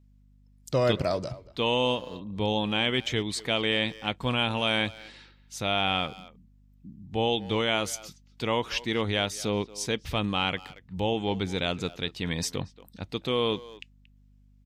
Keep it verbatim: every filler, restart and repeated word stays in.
To je to, pravda. To bolo najväčšie úskalie, ako náhle sa bol dojazd troch, štyroch jazdcov, Sepp van Mark bol vôbec rád za tretie miesto. A toto